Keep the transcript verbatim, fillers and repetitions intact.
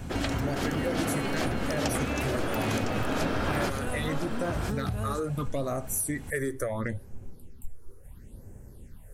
La teoria digitale era sotto edita da Aldo Palazzi Editori.